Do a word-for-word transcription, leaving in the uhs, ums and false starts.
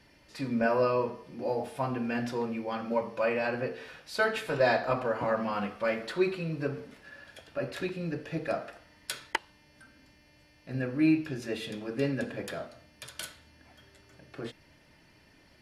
too mellow, all fundamental, and you want more bite out of it, search for that upper harmonic by tweaking the by tweaking the pickup and the reed position within the pickup.